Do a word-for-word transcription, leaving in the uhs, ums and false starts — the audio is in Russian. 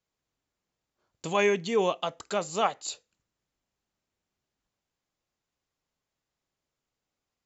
твое дело отказать